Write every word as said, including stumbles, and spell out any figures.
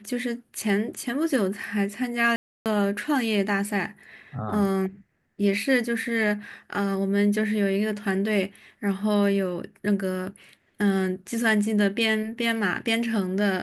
就是前前不久才参加了创业大赛，啊，嗯，也是就是呃，我们就是有一个团队，然后有那个嗯计算机的编编码编程的。